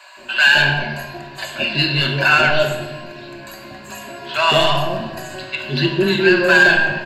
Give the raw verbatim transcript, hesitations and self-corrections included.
that it is your task. So, if you remember